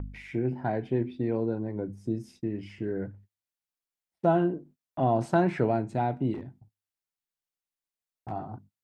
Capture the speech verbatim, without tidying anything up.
十台 G P U 的那个机器是三哦三十万加币啊。